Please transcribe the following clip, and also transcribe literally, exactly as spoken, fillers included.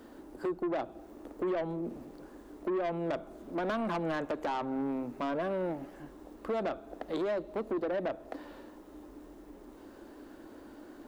คือกูแบบกูยอมกูยอมแบบมานั่งทำงานประจำมานั่งเพื่อแบบไอ้เหี้ยพวกกูจะได้แบบ